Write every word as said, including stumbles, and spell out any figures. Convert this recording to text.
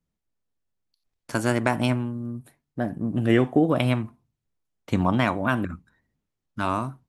Thật ra thì bạn em, bạn người yêu cũ của em thì món nào cũng ăn được đó.